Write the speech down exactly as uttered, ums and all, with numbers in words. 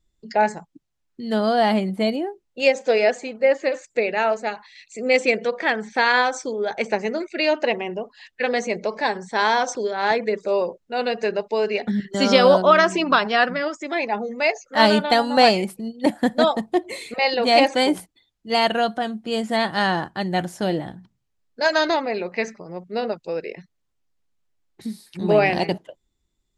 mi casa. No, ¿das en serio? Y estoy así desesperada, o sea, si- me siento cansada, sudada, está haciendo un frío tremendo, pero me siento cansada, sudada y de todo. No, no, entonces no podría. Si llevo No, horas sin bañarme, ¿vos te imaginas un mes? No, ahí no, no, está no, un no, María. mes. No, me Ya enloquezco. después la ropa empieza a andar sola. No, no, no, me enloquezco, no, no, no podría. Bueno, Bueno, ahora